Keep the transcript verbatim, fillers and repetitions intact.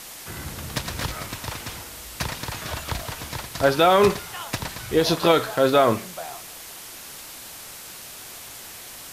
Hij is down. Eerste truck, hij is down.